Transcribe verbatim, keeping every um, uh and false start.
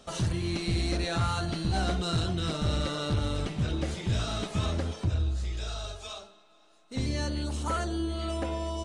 تحرير علمنا الخلافة الخلافة هي الحل.